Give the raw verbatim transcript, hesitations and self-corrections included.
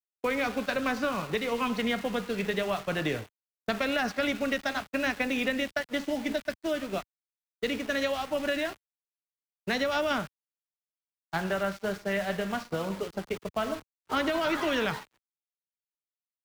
Kau ingat aku tak ada masa. Jadi orang macam ni apa betul kita jawab pada dia? Sampai last kali pun dia tak nak perkenalkan diri dan dia tak, dia suruh kita teka juga. Jadi kita nak jawab apa pada dia? Nak jawab apa? Anda rasa saya ada masa untuk sakit kepala? Ah, jawab itu je lah.